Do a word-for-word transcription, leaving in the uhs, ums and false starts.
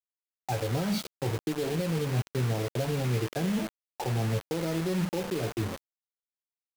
Además, obtuvo una nominación al Grammy americano como mejor álbum pop latino.